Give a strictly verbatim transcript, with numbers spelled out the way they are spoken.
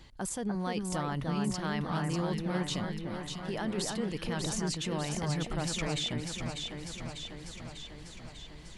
A sudden light dawned meantime on the old merchant. He understood the Countess's joy and her prostration.